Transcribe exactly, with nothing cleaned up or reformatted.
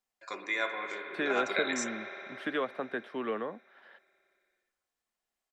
escondida por Sí, la debe ser naturaleza. un, un sitio bastante chulo, ¿no?